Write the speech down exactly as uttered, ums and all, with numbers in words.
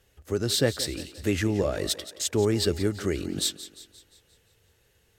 for the sexy, visualized stories of your dreams.